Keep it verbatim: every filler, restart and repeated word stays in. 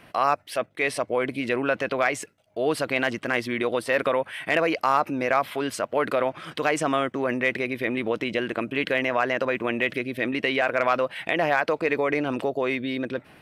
आप सबके सपोर्ट की ज़रूरत है। तो गाइस हो सके ना जितना इस वीडियो को शेयर करो एंड भाई आप मेरा फुल सपोर्ट करो। तो गाइस हम टू हंड्रेड के की फैमिली बहुत ही जल्द कंप्लीट करने वाले हैं। तो भाई टू हंड्रेड के की फैमिली तैयार करवा दो एंड हयातों के रिकॉर्डिंग हमको कोई भी मतलब